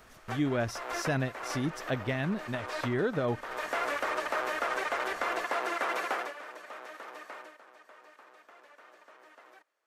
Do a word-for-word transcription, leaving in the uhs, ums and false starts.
U S Senate seats again next year, though